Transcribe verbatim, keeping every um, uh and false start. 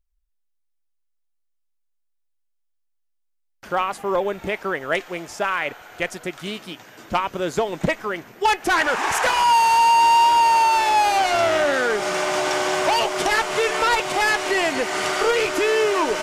Cross for Owen Pickering, right wing side, gets it to Geekie, top of the zone, Pickering, one-timer, scores! Oh, captain, my captain, three two!